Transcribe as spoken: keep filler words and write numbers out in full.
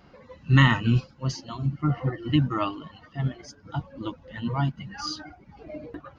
Mann was known for her liberal and feminist outlook and writings.